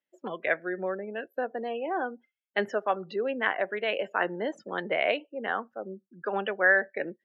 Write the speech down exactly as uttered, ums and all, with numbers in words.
smoke every morning at seven a.m. And so if I'm doing that every day, if I miss one day, you know, if I'm going to work and